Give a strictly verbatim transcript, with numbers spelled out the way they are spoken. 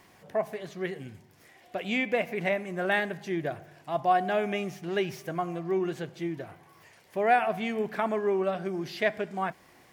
The prophet has written, "But you, Bethlehem, in the land of Judah, are by no means least among the rulers of Judah. For out of you will come a ruler who will shepherd my